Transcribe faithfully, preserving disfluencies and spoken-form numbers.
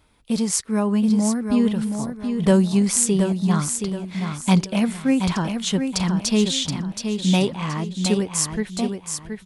It is growing it is more, growing beautiful, more beautiful, though you see though it you not, see it not. And every and touch every of temptation, touch of temptation may add may to its perfection.